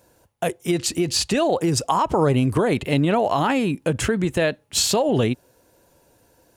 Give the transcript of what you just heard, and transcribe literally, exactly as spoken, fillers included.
it's it still is operating great. And, you know, I attribute that solely